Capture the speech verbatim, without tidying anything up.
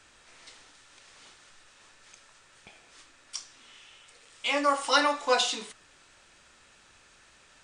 And our final question